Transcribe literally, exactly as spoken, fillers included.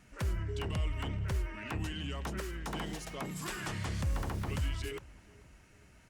J Balvin, Willie Williams, Kingston.